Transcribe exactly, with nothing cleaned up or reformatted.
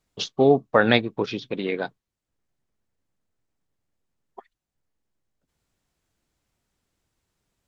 उसको पढ़ने की कोशिश करिएगा।